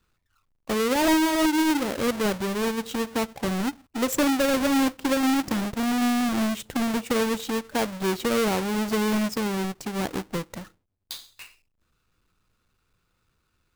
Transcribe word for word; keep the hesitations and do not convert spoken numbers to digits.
Olubalama lw'ennyanja Edward olw'obukiikakkono lusemberezebwa kilomita ntono nnyo n'ekitundu ky'obukiikaddyo eky'olwabuuzo lw'ensi oluyitibwa Equator.